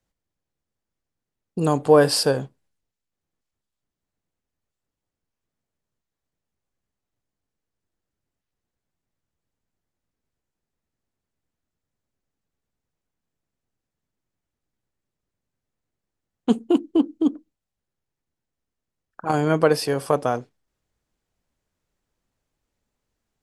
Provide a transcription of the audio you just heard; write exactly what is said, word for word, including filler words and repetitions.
No puede ser. A mí me pareció fatal.